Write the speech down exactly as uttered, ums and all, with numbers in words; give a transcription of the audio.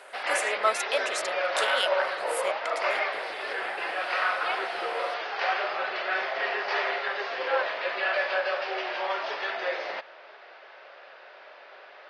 This is the most interesting game, said Italy.